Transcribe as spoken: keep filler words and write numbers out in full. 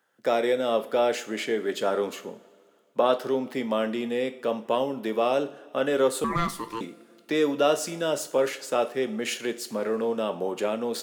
કાર્યના અવકાશ વિશે વિચારું છું. બાથરૂમથી માંડીને કમ્પાઉન્ડ દિવાલ અને રસોઈ સુધી તે ઉદાસીના સ્પર્શ સાથે મિશ્રિત સ્મરણોના મોજાનો